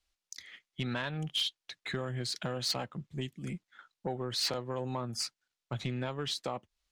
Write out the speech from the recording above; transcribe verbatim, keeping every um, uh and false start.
He managed to cure his R S I completely over several months, but he never stopped